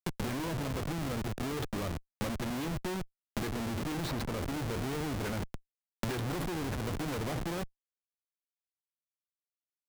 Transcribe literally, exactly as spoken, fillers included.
venía plantación durante el periodo estival, mantenimiento de condiciones e instalaciones de riego y drenaje, desbroce de vegetación herbácea,